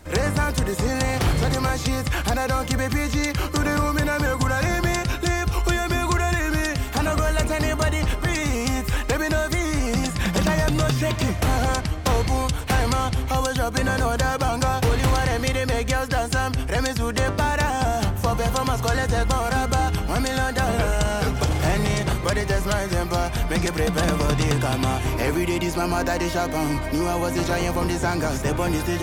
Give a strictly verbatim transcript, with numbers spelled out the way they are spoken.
Raise down to the ceiling, study my shit, and I don't keep a P G. Do the room in a me good at me, live who you me good at me. I don't go let anybody breathe, there be no peace, and I am not shaking. Uh-huh, oh boom, I'm a, I was dropping another banger. Only one of me, they make girls dance, um, Remy to the para. For performance, call it a rubber, one million dollars. Anybody test my temper, make it prepare for the karma. Every day this my mother, they shop on. Knew I was trying from this anger, step on the stage.